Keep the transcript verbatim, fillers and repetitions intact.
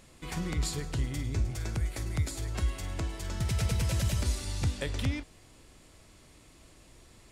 Ρίχνεις εκεί, εκεί